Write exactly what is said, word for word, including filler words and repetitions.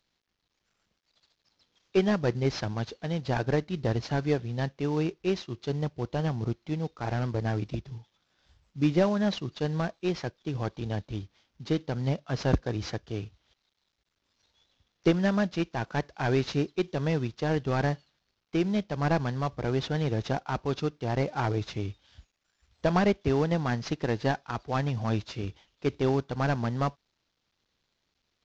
એના બદલે સમજ અને જાગૃતિ દર્શાવ્યા વિના તેઓએ એ સૂચનને પોતાના મૃત્યુનું કારણ બનાવી દીધું. બીજાઓના સૂચનમાં એ શક્તિ હોતી નથી જે તમને અસર કરી શકે. તેમનામાં જે તાકાત આવે છે એ તમે વિચાર દ્વારા તેમને તમારા મનમાં પ્રવેશવાની રજા આપો છો ત્યારે આવે છે. તમારે તેઓને માનસિક રજા આપવાની હોય છે કે તેઓ તમારા મનમાં